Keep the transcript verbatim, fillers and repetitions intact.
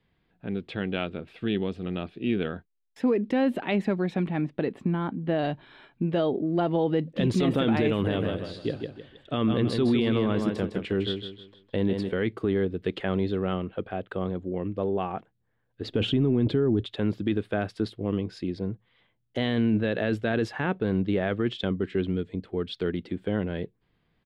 And it turned out that three wasn't enough either. So it does ice over sometimes, but it's not the the level, the deepness And sometimes they don't have ice. Yeah. yeah. Um, um, and, and so, so we, we analyze the temperatures, the temperatures and, and it's it, very clear that the counties around Hapatcong have warmed a lot, especially in the winter, which tends to be the fastest warming season. And that as that has happened, the average temperature is moving towards thirty-two Fahrenheit.